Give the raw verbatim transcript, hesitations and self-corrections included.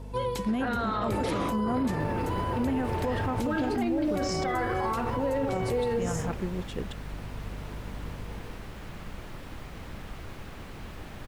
It may be an um, officer from London. He may have brought half a dozen more. One thing we would start off with is... the unhappy Richard.